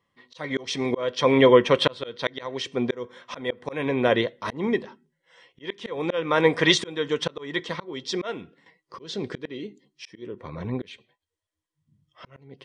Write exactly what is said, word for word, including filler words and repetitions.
자기 욕심과 정욕을 쫓아서 자기 하고 싶은 대로 하며 보내는 날이 아닙니다. 이렇게 오늘날 많은 그리스도인들조차도 이렇게 하고 있지만 그것은 그들이 주의를 범하는 것입니다. 하나님의